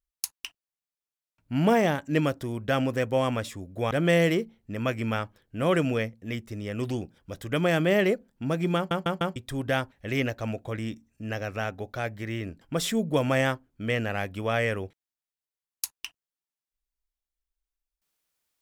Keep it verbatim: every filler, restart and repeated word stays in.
Maya nĩ matunda mũthemba wa macungwa. Matunda merĩ nĩ magima, no rĩmwe nĩ itinie nuthu. Matunda maya merĩ magima, itunda rĩna kamũkori na gathangũ ka green. Macungwa maya mena rangi wa yellow.